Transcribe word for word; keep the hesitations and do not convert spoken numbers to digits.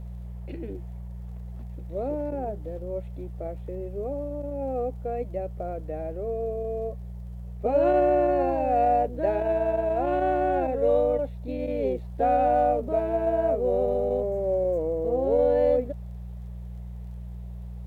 В дорожке по широкой, да по дороге, по дорожке столбовой.